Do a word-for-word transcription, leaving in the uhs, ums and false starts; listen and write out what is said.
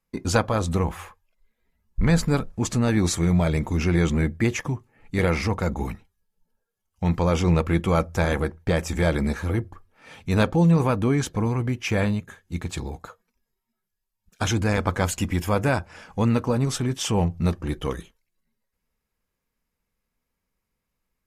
запас дров. Месснер установил свою маленькую железную печку и разжег огонь. Он положил на плиту оттаивать пять вяленых рыб и наполнил водой из проруби чайник и котелок. Ожидая, пока вскипит вода, он наклонился лицом над плитой.